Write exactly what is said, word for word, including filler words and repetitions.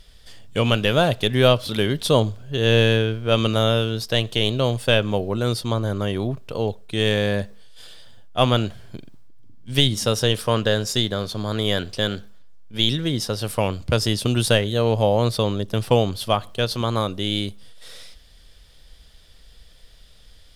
Ja, men det verkar det ju absolut som. Eh, jag menar, stänka in de fem målen som han än har gjort och eh, ja, men visa sig från den sidan som han egentligen vill visa sig från. Precis som du säger, och ha en sån liten formsvacka som han hade i